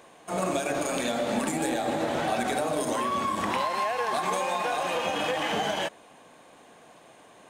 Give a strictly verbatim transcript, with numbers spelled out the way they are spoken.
மிரட்டுறாங்கய்யா, முடியலையா, அதுக்கு ஏதாவது ஒரு வழி.